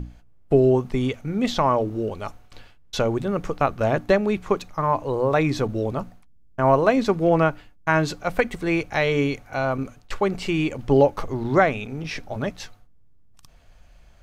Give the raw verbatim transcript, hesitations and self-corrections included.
for the missile warner. So we're going to put that there. Then we put our laser warner. Now our laser warner has effectively a um, twenty block range on it.